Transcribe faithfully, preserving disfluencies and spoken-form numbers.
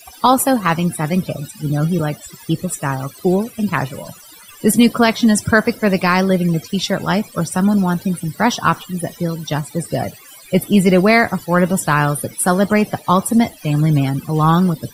Also, having seven kids, we know he likes to keep his style cool and casual. This new collection is perfect for the guy living the t-shirt life or someone wanting some fresh options that feel just as good. It's easy to wear, affordable styles that celebrate the ultimate family man, along with the